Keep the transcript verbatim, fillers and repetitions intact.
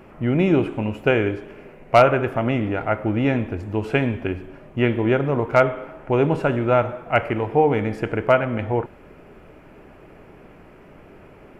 Y unidos con ustedes, padres de familia, acudientes, docentes y el gobierno local, podemos ayudar a que los jóvenes se preparen mejor.